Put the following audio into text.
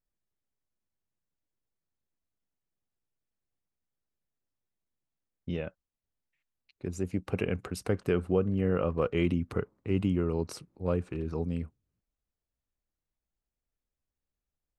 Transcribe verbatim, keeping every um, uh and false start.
Yeah. Because if you put it in perspective, one year of a eighty per eighty year old's life is only